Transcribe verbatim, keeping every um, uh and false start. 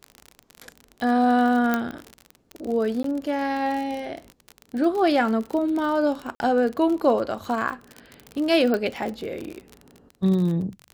嗯，我应该，如果养的公猫的话，呃，不，公狗的话，应该也会给它绝育。嗯，